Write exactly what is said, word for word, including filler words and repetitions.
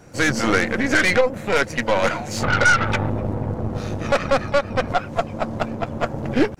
Italy, and he's only gone thirty miles.